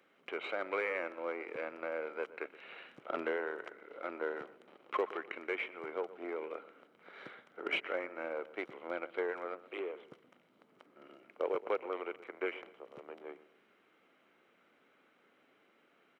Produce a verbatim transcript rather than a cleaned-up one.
to assembly, and we and uh, that uh, under under appropriate conditions, we hope you'll uh, restrain uh, people from interfering with them. Yes, mm. but we'll put limited conditions on them. I mean, they